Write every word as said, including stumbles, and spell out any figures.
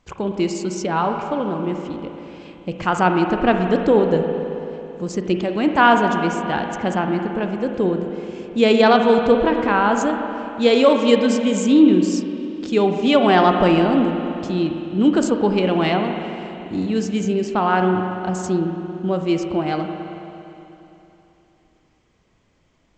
para o contexto social, que falou, não, minha filha, é, casamento é para a vida toda. Você tem que aguentar as adversidades, casamento é para a vida toda. E aí ela voltou para casa e aí ouvia dos vizinhos que ouviam ela apanhando, que nunca socorreram ela, e os vizinhos falaram assim uma vez com ela: